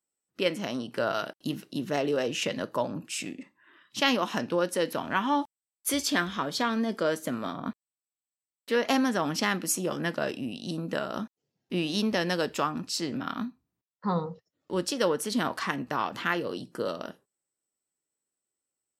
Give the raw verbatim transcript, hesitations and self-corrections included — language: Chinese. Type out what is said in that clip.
变成一个 evaluation 的工具。现在有很多这种，然后之前好像那个什么，就是 Amazon 现在不是有那个语音的语音的那个装置吗？嗯，我记得我之前有看到它有一个